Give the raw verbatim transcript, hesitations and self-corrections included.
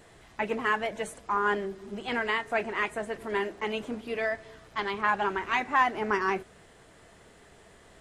I can have it just on the internet, so I can access it from any computer, and I have it on my iPad and my iPhone.